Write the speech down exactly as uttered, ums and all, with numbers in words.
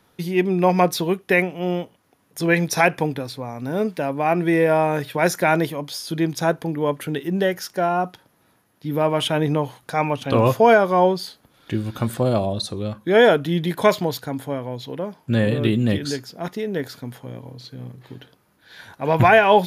ich eben nochmal zurückdenken, zu welchem Zeitpunkt das war. Ne? Da waren wir ja, ich weiß gar nicht, ob es zu dem Zeitpunkt überhaupt schon eine Index gab. Die war wahrscheinlich noch, kam wahrscheinlich noch vorher raus. Die kam vorher raus sogar. Ja, ja, die, die Cosmos kam vorher raus, oder? Nee, oder die, Index. die Index. Ach, die Index kam vorher raus, ja, gut. Aber war ja auch